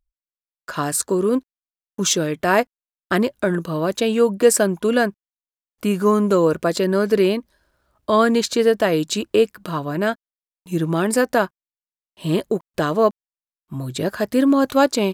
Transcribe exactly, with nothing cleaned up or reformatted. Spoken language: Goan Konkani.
खास करून कुशळटाय आनी अणभवाचें योग्य संतुलन तिगोवन दवरपाचे नदरेन, अनिश्चिततायेची एक भावना निर्माण जाता हें उक्तावप म्हजेखातीर म्हत्वाचें.